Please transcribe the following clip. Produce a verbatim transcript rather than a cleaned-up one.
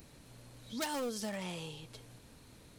Roserade.